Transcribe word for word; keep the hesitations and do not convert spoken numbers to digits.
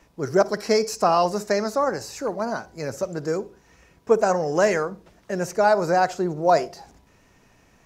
would replicate styles of famous artists. Sure, why not? You know, something to do. Put that on a layer, and the sky was actually white.